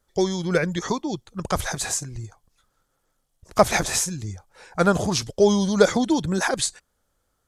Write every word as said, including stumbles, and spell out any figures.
قيود ولا عندي حدود، نبقى في الحبس حسن ليا، نبقى في الحبس حسن ليا. انا نخرج بقيود ولا حدود من الحبس